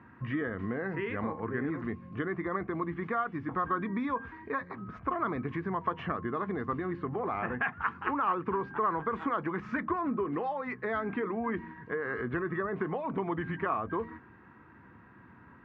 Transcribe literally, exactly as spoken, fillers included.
G M, sì, siamo organismi vero. geneticamente modificati, si parla di bio e stranamente ci siamo affacciati dalla finestra, abbiamo visto volare un altro strano personaggio che secondo noi è anche lui eh, geneticamente molto modificato.